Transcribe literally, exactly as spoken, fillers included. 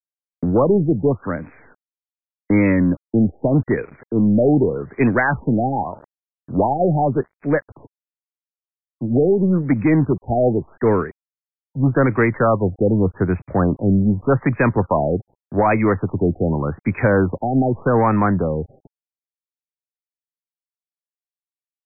what is the difference in incentive, in motive, in rationale? Why has it flipped? Where do you begin to tell the story? You've done a great job of getting us to this point, and you've just exemplified why you are such a great journalist, because on my show on Monday,